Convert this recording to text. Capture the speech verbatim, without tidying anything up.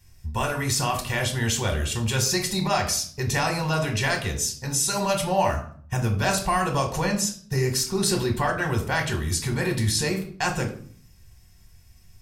Buttery soft cashmere sweaters from just sixty bucks, Italian leather jackets, and so much more. And the best part about Quince, they exclusively partner with factories committed to safe, ethical...